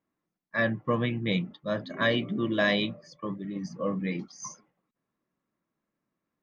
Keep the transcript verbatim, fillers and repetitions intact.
and pomegranate, but I do like strawberries or grapes.